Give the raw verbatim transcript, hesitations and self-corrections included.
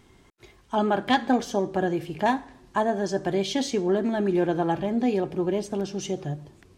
El mercat del sòl per edificar ha de desaparèixer si volem la millora de la renda i el progrés de la societat.